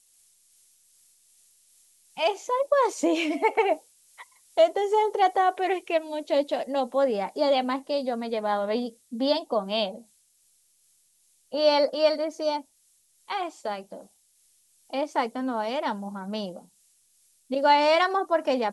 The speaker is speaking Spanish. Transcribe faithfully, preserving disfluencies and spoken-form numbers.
Es algo así. Entonces él trataba, pero es que el muchacho no podía. Y además que yo me llevaba bi- bien con él. Y él, y él decía, exacto, exacto, no éramos amigos. Digo, éramos porque ya